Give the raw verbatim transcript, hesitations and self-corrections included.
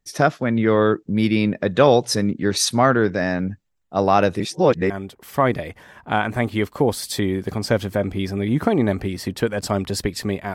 It's tough when you're meeting adults and you're smarter than a lot of these laws. And Friday. Uh, and thank you, of course, to the Conservative M Ps and the Ukrainian M Ps who took their time to speak to me at